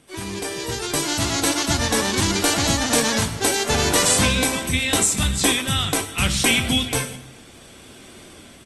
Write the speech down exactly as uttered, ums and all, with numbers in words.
Sino che a sfaccina